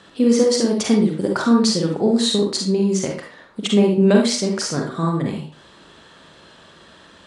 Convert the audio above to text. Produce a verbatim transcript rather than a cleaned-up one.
He was also attended with a concert of all sorts of music, which made most excellent harmony.